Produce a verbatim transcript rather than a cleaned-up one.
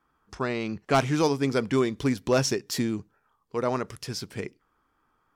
praying, God, here's all the things I'm doing. Please bless it, to, Lord, I want to participate.